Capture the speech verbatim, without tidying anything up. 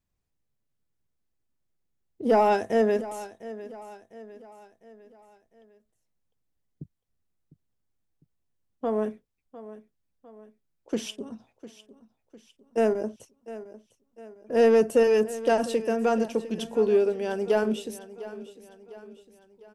Ya evet. Hava. Kuşlar. Evet. Evet evet. Gerçekten ben de çok gıcık oluyorum yani. Gelmişiz.